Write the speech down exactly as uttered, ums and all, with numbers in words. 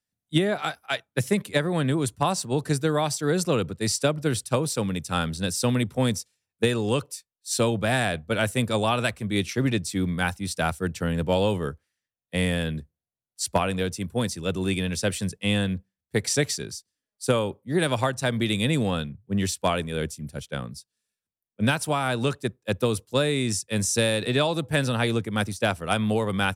Yeah, I, I think everyone knew it was possible because their roster is loaded, but they stubbed their toe so many times, and at so many points, they looked so bad. But I think a lot of that can be attributed to Matthew Stafford turning the ball over and spotting the other team points. He led the league in interceptions and pick sixes. So you're going to have a hard time beating anyone when you're spotting the other team touchdowns. And that's why I looked at, at those plays and said, it all depends on how you look at Matthew Stafford. I'm more of a Matthew